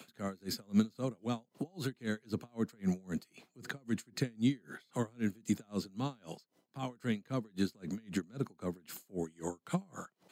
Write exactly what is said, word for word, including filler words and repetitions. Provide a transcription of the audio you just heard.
cars they sell in Minnesota. Well, Walser Care is a powertrain warranty with coverage for ten years or one hundred fifty thousand miles. Powertrain coverage is like major medical coverage for your car.